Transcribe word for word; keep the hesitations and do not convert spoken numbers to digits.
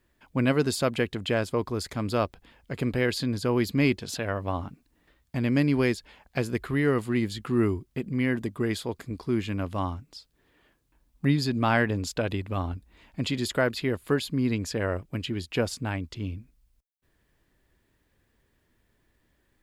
Whenever the subject of jazz vocalists comes up, a comparison is always made to Sarah Vaughan. And in many ways, as the career of Reeves grew, it mirrored the graceful conclusion of Vaughan's. Reeves admired and studied Vaughan, and she describes here first meeting Sarah when she was just nineteen.